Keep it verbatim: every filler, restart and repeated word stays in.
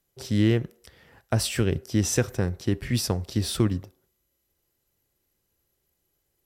qui est assuré, qui est certain, qui est puissant, qui est solide.